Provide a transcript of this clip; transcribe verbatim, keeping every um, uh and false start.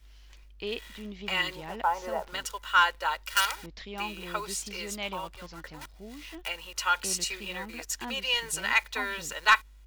et d'une ville mondiale, Sao Paulo. Le triangle décisionnel est représenté en rouge et le triangle indécisionnel en bleu.